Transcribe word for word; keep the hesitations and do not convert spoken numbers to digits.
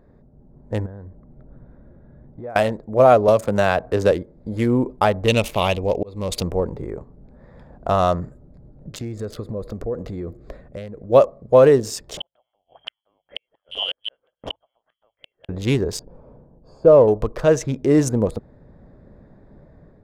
Amen. Yeah, and what I love from that is that you identified what was most important to you. Um, Jesus was most important to you. And what what is Jesus? So, because he is the most